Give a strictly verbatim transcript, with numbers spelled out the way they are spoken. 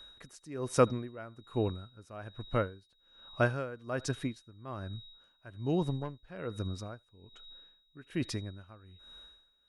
could steal suddenly round the corner, as I had proposed, I heard lighter feet than mine, and more than one pair of them, as I thought, retreating in a hurry.